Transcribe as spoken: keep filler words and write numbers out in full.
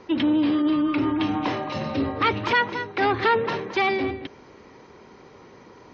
अच्छा तो हम चल